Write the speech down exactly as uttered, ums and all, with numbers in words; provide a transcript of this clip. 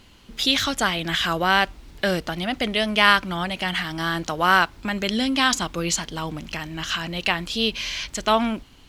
พี่เข้าใจนะคะว่าเออตอนนี้มันเป็นเรื่องยากเนาะในการหางานแต่ว่ามันเป็นเรื่องยากสำหรับบริษัทเราเหมือนกันนะคะในการที่จะต้อง